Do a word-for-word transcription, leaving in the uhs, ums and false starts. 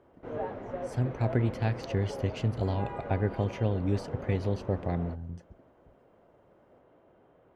Some property tax jurisdictions allow agricultural use appraisals for farmland.